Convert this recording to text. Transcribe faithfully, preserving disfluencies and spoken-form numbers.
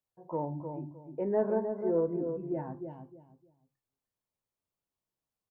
racconti e narrazioni di viaggi.